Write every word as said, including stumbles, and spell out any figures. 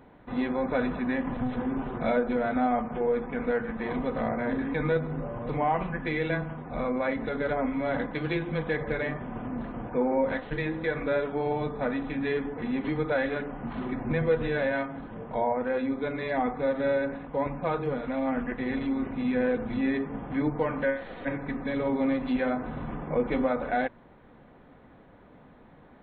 ये बहुत सारी चीज़ें जो है ना आपको इसके अंदर डिटेल बता रहे हैं। इसके अंदर तमाम डिटेल है। लाइक अगर हम एक्टिविटीज़ में चेक करें तो एक्टिविटीज़ के अंदर वो सारी चीज़ें ये भी बताएगा कितने बजे आया और यूज़र ने आकर कौन सा जो है ना डिटेल यूज़ किया है, ये व्यू कंटेंट कितने लोगों ने किया, और उसके बाद